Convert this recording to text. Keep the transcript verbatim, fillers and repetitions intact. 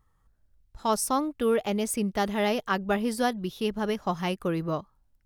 ফচং তোৰ এনে চিন্তাধাৰাই আগবাঢ়ি যোৱাত বিশেষভাৱে সহায় কৰিব